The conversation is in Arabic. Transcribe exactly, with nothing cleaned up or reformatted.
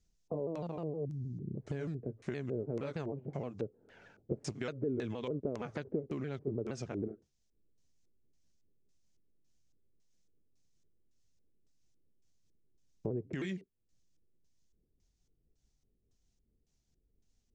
اه فهمتك فهمتك خلي بالك انا عملت الحوار ده. بس بجد الموضوع انت محتاج تروح تقول هناك في المدرسه، خلي بالك. عن الكيوي.